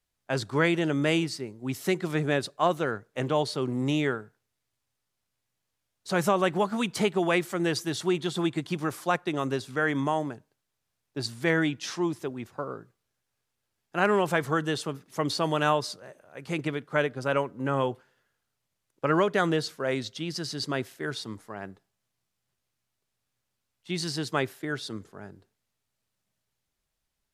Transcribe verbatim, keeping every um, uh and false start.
as great and amazing. We think of him as other and also near. So I thought, like, what can we take away from this this week just so we could keep reflecting on this very moment, this very truth that we've heard? And I don't know if I've heard this from someone else. I can't give it credit because I don't know. But I wrote down this phrase, Jesus is my fearsome friend. Jesus is my fearsome friend.